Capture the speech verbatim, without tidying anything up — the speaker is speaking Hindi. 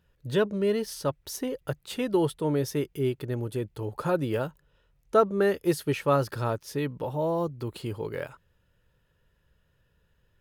जब मेरे सबसे अच्छे दोस्तों में से एक ने मुझे धोखा दिया तब मैं इस विश्वासघात से बहुत दुखी हो गया।